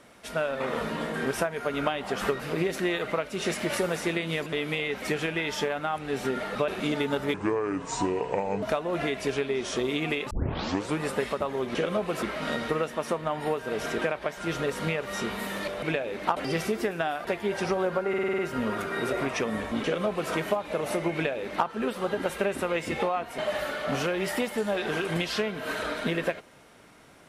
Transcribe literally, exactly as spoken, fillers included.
Вы сами понимаете, что если практически все население имеет тяжелейшие анамнезы или надвигается онкология тяжелейшая или сосудистой патологии, Чернобыль в трудоспособном возрасте, скоропостижной смерти является. А действительно, такие тяжелые болезни у заключенных, чернобыльский фактор усугубляет. А плюс вот эта стрессовая ситуация, уже естественно мишень или так